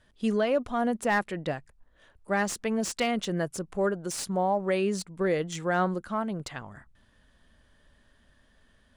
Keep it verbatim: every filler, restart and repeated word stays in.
He lay upon its afterdeck, grasping a stanchion that supported the small raised bridge round the conning tower.